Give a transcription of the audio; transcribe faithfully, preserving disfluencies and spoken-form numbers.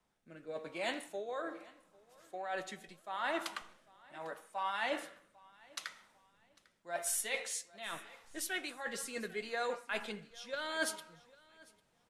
I'm going to go up again. Four. Four out of two fifty-five. Now we're at five. We're at six. Now, this might be hard to see in the video. I can just